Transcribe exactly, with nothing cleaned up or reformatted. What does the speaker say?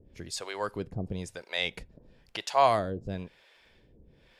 So we work with companies that make guitars and